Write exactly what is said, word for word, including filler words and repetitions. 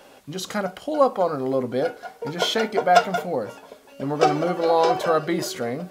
And just kind of pull up on it a little bit and just shake it back and forth. Then we're going to move along to our B string.